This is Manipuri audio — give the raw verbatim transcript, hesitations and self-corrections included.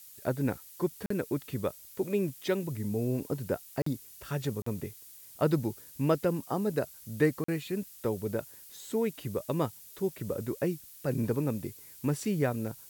ꯑꯗꯨꯅ ꯀꯨꯞꯊꯅ ꯎꯠꯈꯤꯕ ꯄꯨꯛꯅꯤꯡ ꯆꯪꯕꯒꯤ ꯃꯑꯣꯡ ꯑꯗꯨꯗ ꯑꯩ ꯊꯥꯖꯕ ꯉꯝꯗꯦ꯫ ꯑꯗꯨꯕꯨ ꯃꯇꯝ ꯑꯃꯗ ꯗꯦꯀꯣꯔꯦꯁꯟ ꯇꯧꯕꯗ ꯁꯣꯏꯈꯤꯕ ꯑꯃ ꯊꯣꯛꯈꯤꯕ ꯑꯗꯨ ꯑꯩ ꯄꯟꯗꯕ ꯉꯝꯗꯦ꯫ ꯃꯁꯤ ꯌꯥꯝꯅ